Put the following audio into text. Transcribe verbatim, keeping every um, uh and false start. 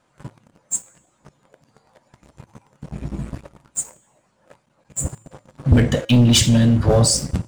But the Englishman was